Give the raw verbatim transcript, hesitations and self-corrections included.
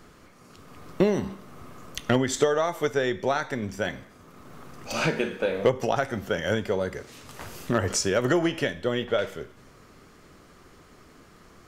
Mm. And we start off with a blackened thing. Blackened thing. A blackened thing. I think you'll like it. All right, see. Have a good weekend. Don't eat bad food.